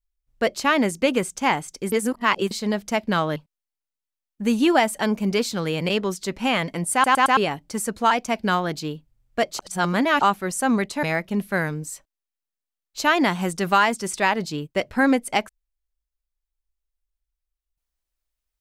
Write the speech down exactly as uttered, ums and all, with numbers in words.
But China's biggest test is the Zhuhai of technology. The U S unconditionally enables Japan and South Korea to supply technology, but China offers some return American firms. China has devised a strategy that permits ex